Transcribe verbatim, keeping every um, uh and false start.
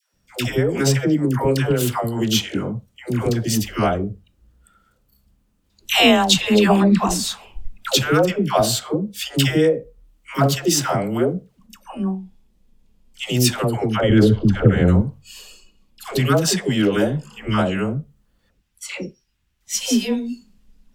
che è una serie di impronte del fango vicino, impronte di stivali. E acceleriamo il passo. Accelerate il passo finché macchie di sangue no. iniziano a comparire sul terreno. Continuate a seguirle, immagino. Sì, sì, sì.